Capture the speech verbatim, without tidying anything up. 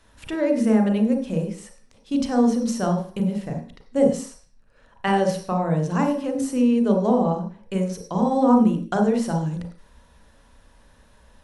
After examining the case, he tells himself, in effect, this: as far as I can see, the law is all on the other side.